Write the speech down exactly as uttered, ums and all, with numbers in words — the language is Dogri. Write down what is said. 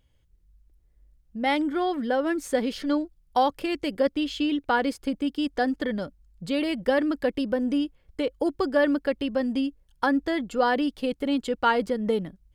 मैंग्रोव लवण सहिष्णु, औखे ते गतिशील पारिस्थितिकी तंत्र न जेह्‌ड़े गर्मकटिबंधी ते उपगर्मकटिबंधी अंतर ज्वारी खेतरें च पाए जंदे न।